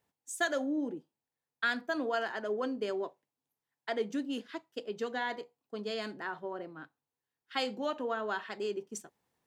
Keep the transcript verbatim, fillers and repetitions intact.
saɗa wuuri an tan wala aɗa wonde woɓɓe aɗa jogii hakke e jogaade ko njeyanɗaa hoore ma hay gooto waawa haɗeede kisam